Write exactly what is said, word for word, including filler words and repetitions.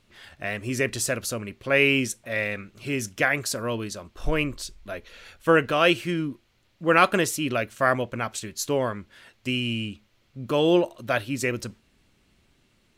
Um, he's able to set up so many plays. Um, his ganks are always on point. Like, for a guy who we're not going to see like farm up an absolute storm, the goal that he's able to